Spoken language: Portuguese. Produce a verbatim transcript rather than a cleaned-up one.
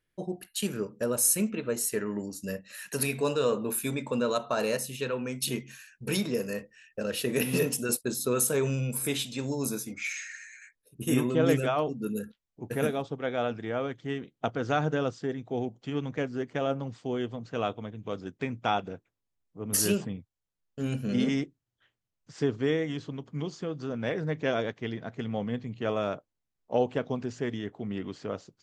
Corruptível, ela sempre vai ser luz, né? Tanto que quando no filme, quando ela aparece, geralmente brilha, né? Ela chega diante das pessoas, sai um feixe de luz assim, e E o que é ilumina legal, tudo, né? o que é legal sobre a Galadriel é que, apesar dela ser incorruptível, não quer dizer que ela não foi, vamos, sei lá, como é que a gente pode dizer, tentada, vamos dizer Sim. assim. Uhum. E você vê isso no, no Senhor dos Anéis, né? Que é aquele, aquele momento em que ela, ó, o que aconteceria comigo se eu, ace-